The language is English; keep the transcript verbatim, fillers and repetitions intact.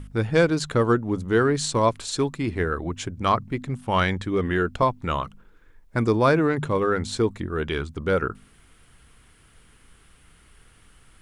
The head is covered with very soft silky hair which should not be confined to a mere top knot, and the lighter in color and silkier it is, the better.